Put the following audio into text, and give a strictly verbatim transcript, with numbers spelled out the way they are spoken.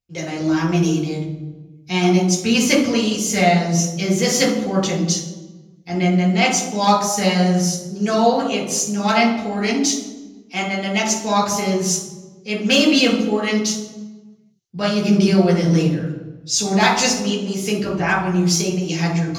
that I laminated. And it basically says, is this important? And then the next block says, no, it's not important. And then the next box is, it may be important, but you can deal with it later. So that just made me think of that when you say that you had your